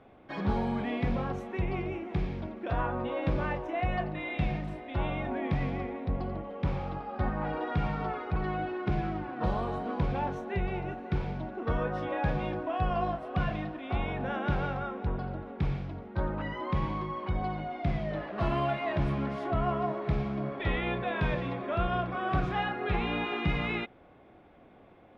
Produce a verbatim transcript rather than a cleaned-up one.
Гнули мосты, камни матерные спины. Воздух остыл клочьями полз по витринам. Поезд ушел, ты далеко, может быть.